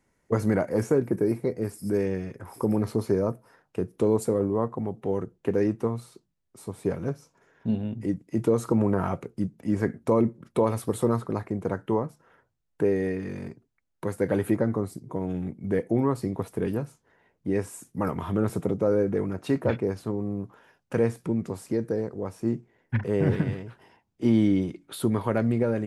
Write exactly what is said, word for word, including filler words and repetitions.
Pues mira, ese el que te dije es de como una sociedad que todo se evalúa como por créditos sociales Ujú. y, y todo es como una app y, y se- todo el- todas las personas con las que interactúas te, pues te califican con, ci- con de uno a cinco estrellas y es, bueno, más o menos se trata de, de una chica que es un tres punto siete o así, eh, y su mejor amiga del